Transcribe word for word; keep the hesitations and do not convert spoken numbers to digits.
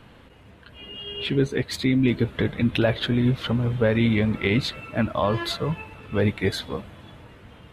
She was extremely gifted intellectually from a very young age and also very graceful.